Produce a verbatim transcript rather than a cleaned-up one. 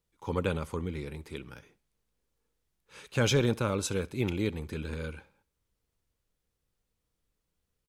kommer denna formulering till mig. Kanske är det inte alls rätt inledning till det här